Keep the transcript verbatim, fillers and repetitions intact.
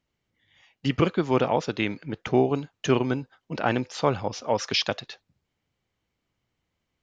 Die Brücke wurde außerdem mit Toren, Türmen und einem Zollhaus ausgestattet.